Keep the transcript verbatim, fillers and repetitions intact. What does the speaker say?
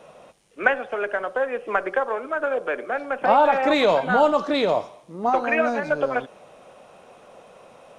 Μέσα στο λεκανοπέδιο σημαντικά προβλήματα δεν περιμένουμε. Θα Άρα κρύο, ένα... μόνο κρύο. Το κρύο θα είναι το